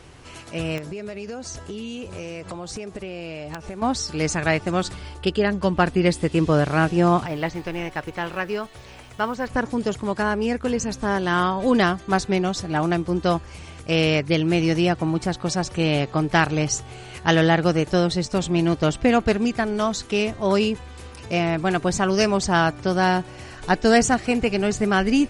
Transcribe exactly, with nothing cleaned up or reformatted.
Eh, bienvenidos y eh, como siempre hacemos, les agradecemos que quieran compartir este tiempo de radio en la sintonía de Capital Radio. Vamos a estar juntos como cada miércoles hasta la una, más o menos, la una en punto eh, del mediodía, con muchas cosas que contarles a lo largo de todos estos minutos. Pero permítannos que hoy, eh, bueno, pues saludemos a toda a toda esa gente que no es de Madrid